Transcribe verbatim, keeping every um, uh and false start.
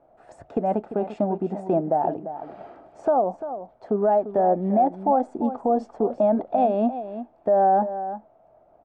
kinetic friction will be the same value. So, to write the net force equals to M A, the